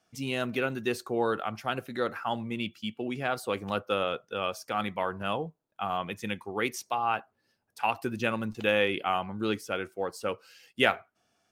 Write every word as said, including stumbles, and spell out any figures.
D M, get on the Discord. I'm trying to figure out how many people we have so I can let the, the Scotty Bar know. Um, it's in a great spot. I talked to the gentleman today. Um, I'm really excited for it. So, yeah,